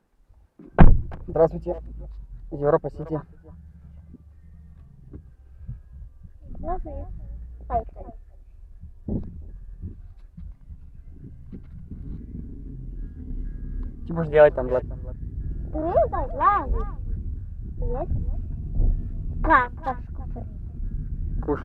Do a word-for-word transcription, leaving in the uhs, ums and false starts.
Здравствуйте. Европа-Сити. Здравствуйте. Поехали. Что будешь делать там, Влад? Рыба, Влад. Есть? Картошку. Кушай.